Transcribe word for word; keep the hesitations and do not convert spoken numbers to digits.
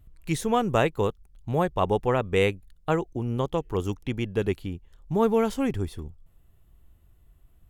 কিছুমান বাইকত মই পাব পৰা বেগ আৰু উন্নত প্ৰযুক্তিবিদ্যা দেখি মই বৰ আচৰিত হৈছোঁ।